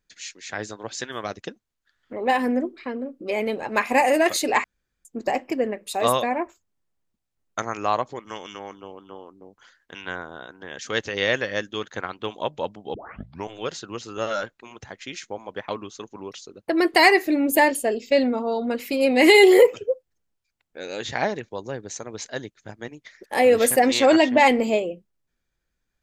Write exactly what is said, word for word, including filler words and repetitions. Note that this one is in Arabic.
مش مش عايزه نروح سينما بعد كده؟ لا هنروح هنروح يعني، ما طيب. احرقلكش الاحداث. متأكد انك مش عايز اه، تعرف؟ انا اللي اعرفه انه انه انه انه انه ان ان شويه عيال عيال دول كان عندهم اب اب اب لهم ورث، الورث ده قمه حشيش، فهم بيحاولوا يصرفوا الورث ده. طب ما انت عارف المسلسل الفيلم اهو، امال في ايه مالك؟ مش عارف والله، بس انا بسألك فاهماني. ايوه بس علشان انا مش ايه؟ هقول لك عشان بقى النهاية.